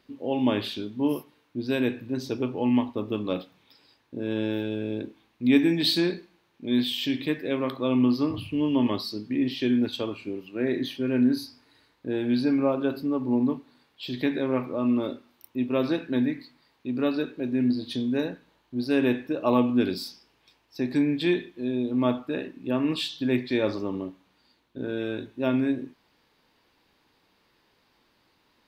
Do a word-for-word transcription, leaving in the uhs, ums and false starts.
olmayışı bu güzel etkiden sebep olmaktadırlar. E, yedincisi e, şirket evraklarımızın sunulmaması. Bir iş yerinde çalışıyoruz veya işvereniz e, bize müracaatında bulunduk. Şirket evraklarını ibraz etmedik. İbraz etmediğimiz için de vize reddi alabiliriz. Sekizinci e, madde yanlış dilekçe yazılımı. E, yani